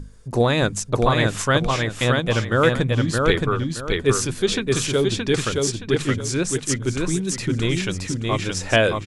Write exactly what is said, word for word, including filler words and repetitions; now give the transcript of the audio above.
Glance upon a French and an American newspaper is sufficient to show the difference which exists between the two nations on this head.